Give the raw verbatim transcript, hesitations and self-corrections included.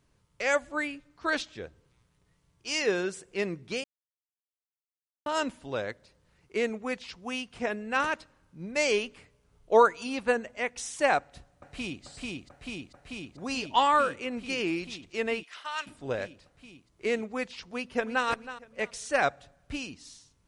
Every Christian is engaged in conflict in which we cannot make or even accept peace. Peace, peace, peace. We peace, are peace, engaged peace, in a conflict peace, in which we cannot accept peace.